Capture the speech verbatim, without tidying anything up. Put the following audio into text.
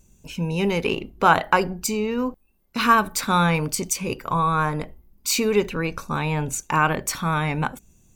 community, but I do have time to take on two to three clients at a time.